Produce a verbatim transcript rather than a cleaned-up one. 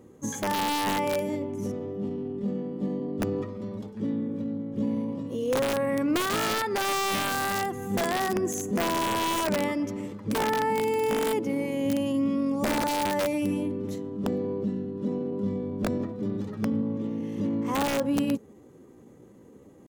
sides. You're my north and star and guiding light. I'll be